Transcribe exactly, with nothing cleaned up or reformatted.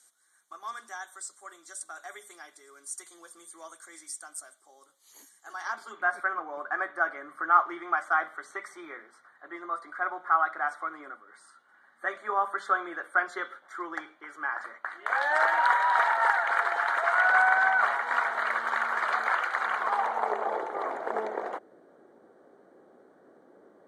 My mom and dad for supporting just about everything I do and sticking with me through all the crazy stunts I've pulled. And my absolute best friend in the world, Emmett Duggan, for not leaving my side for six years and being the most incredible pal I could ask for in the universe. Thank you all for showing me that friendship truly is magic. Yeah.